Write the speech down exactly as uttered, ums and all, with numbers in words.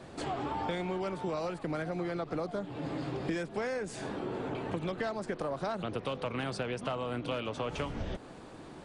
Tienen muy buenos jugadores que manejan muy bien la pelota y después pues no queda más que trabajar. Durante todo el torneo se había estado dentro de los ocho.